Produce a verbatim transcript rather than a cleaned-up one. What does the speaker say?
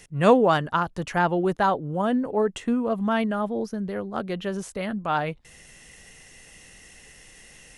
No one ought to travel without one or two of my novels in their luggage as a standby.